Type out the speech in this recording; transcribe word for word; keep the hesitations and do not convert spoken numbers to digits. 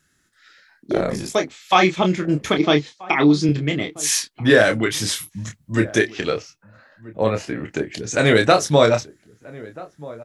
Yeah, because um, it's like five hundred twenty-five thousand minutes. Yeah, which is ridiculous. Honestly, ridiculous. Anyway, that's my... That's, anyway, that's my...